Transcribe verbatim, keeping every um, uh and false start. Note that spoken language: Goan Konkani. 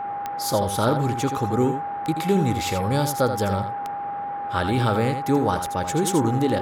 संवसारभरच्यो खबरो इतल्यो निर्शेवण्यो आसतात जाणा, हालीं हांवें त्यो वाचपाच्योय सोडून दिल्यात.